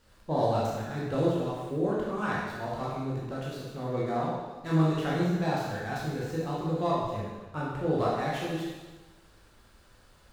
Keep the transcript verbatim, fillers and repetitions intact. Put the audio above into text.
Well, last night I dozed off four times while talking with the Duchess of Norway, and when the Chinese ambassador asked me to sit out with the bottle kid, I'm told I actually